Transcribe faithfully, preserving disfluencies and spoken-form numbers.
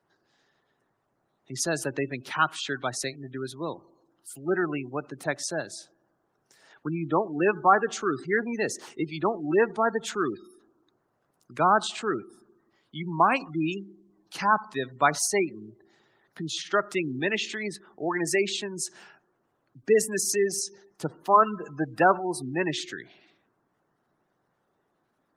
He says that they've been captured by Satan to do his will. It's literally what the text says. When you don't live by the truth, hear me this, if you don't live by the truth, God's truth, you might be captive by Satan, constructing ministries, organizations, businesses to fund the devil's ministry.